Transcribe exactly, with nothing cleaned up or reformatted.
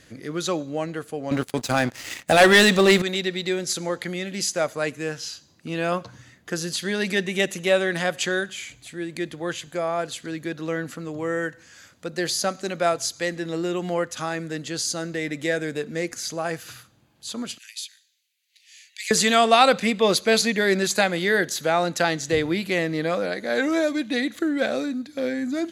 It was a wonderful, wonderful time. And I really believe we need to be doing some more community stuff like this, you know, because it's really good to get together and have church. It's really good to worship God. It's really good to learn from the Word. But there's something about spending a little more time than just Sunday together that makes life so much nicer. Because, you know, a lot of people, especially during this time of year, it's Valentine's Day weekend, you know, they're like, I don't have a date for Valentine's. I'm